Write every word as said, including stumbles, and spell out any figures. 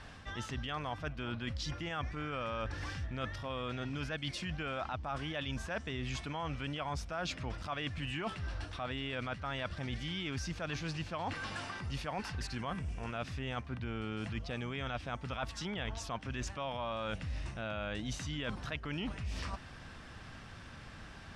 Et c'est bien en fait de, de quitter un peu euh, notre, euh, nos habitudes à Paris, à l'INSEP, et justement de venir en stage pour travailler plus dur, travailler matin et après-midi, et aussi faire des choses différentes. différentes, excusez-moi. On a fait un peu de, de canoë, on a fait un peu de rafting, qui sont un peu des sports euh, euh, ici euh, très connus.